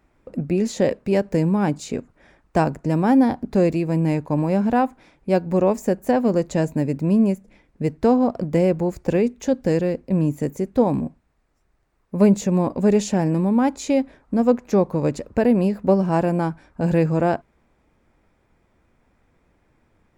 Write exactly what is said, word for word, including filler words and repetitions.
більше п'яти матчів. Так, для мене той рівень, на якому я грав, як боровся, це величезна відмінність від того, де я був три-чотири місяці тому. В іншому вирішальному матчі Новак Джокович переміг болгарина Григора